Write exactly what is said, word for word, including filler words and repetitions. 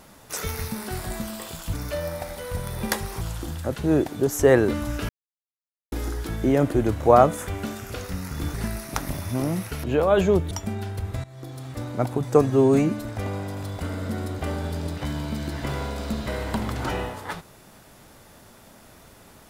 Un peu de sel et un peu de poivre. Je rajoute ma poudre tandoori.